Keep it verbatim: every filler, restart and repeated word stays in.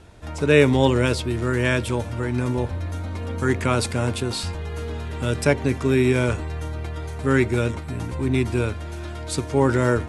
Today a molder has to be very agile, very nimble, very cost conscious, uh, technically uh, very good. We need to support our